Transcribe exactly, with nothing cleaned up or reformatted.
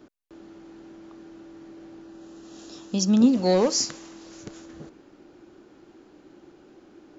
изменить голос